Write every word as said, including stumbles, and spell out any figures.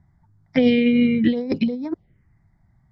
Eh, le, le llamo